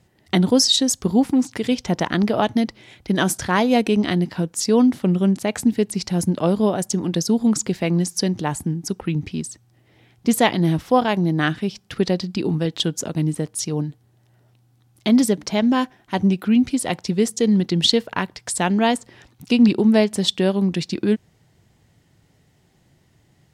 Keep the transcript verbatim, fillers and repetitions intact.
Ein russisches Berufungsgericht hatte angeordnet, den Australier gegen eine Kaution von rund sechsundvierzigtausend Euro aus dem Untersuchungsgefängnis zu entlassen, so Greenpeace. Dies sei eine hervorragende Nachricht, twitterte die Umweltschutzorganisation. Ende September hatten die Greenpeace-Aktivistinnen mit dem Schiff Arctic Sunrise gegen die Umweltzerstörung durch die Öl-